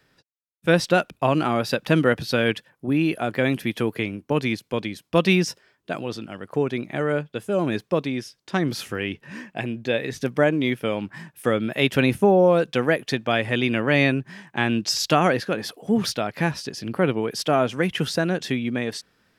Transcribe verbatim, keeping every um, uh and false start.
First up, on our September episode, we are going to be talking Bodies, Bodies, Bodies. That wasn't a recording error. The film is Bodies times three, and uh, it's the brand new film from A twenty-four, directed by Helena Rayan, and star. It's got this all-star cast. It's incredible. It stars Rachel Sennott, who you may have